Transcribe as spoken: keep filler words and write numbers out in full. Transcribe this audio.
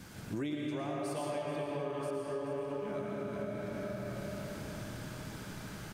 Read drum song.